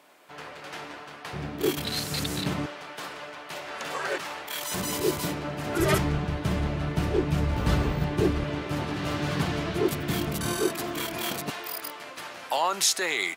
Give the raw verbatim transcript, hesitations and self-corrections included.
On stage.